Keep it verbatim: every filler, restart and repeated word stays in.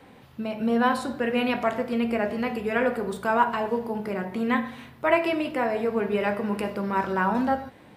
Me, me va súper bien y aparte tiene queratina, que yo era lo que buscaba, algo con queratina para que mi cabello volviera como que a tomar la onda.